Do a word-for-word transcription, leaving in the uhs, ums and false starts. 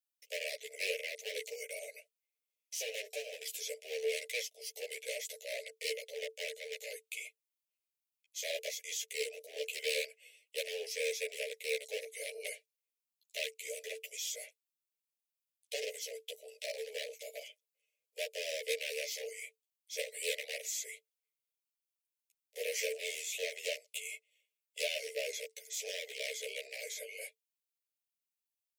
Erääkin vieraat valikoidaan. Suomen kommunistisen puolueen keskuskomiteastakaan eivät ole paikalla kaikki. Saapas iskee mukulakiveen ja nousee sen jälkeen korkealle. Kaikki on rytmissä. Torvisoittokunta on valtava. Vapaa Venäjä soi. Se on hieno marssi. Brezhnev Jankki. Jäähyväiset slaavilaiselle naiselle.